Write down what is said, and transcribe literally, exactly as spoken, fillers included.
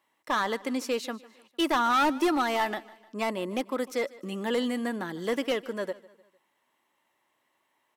കാലത്തിനു ശേഷം ഇതാദ്യമായാണ് ഞാൻ എന്നെക്കുറിച്ച് നിങ്ങളിൽ നിന്ന് നല്ലത് കേൾക്കുന്നത്.